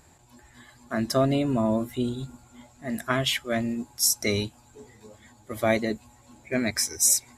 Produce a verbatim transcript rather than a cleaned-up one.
Antoni Mauve and Ash Wednesday provided remixes.